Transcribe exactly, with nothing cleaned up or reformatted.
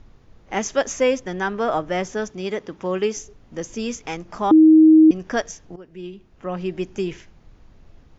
Experts says the number of vessels needed to police the seas and costs incurred would be prohibitive